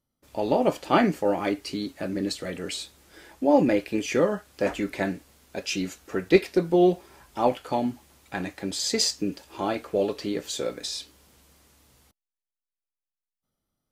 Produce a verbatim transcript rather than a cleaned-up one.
A lot of time for I T administrators, while making sure that you can achieve predictable outcome and a consistent high quality of service.